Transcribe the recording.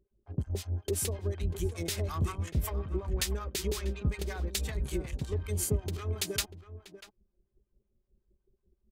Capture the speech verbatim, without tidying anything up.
It's already getting hectic. Uh-huh. Phone blowing up, you ain't even gotta check it. Looking so good that I'm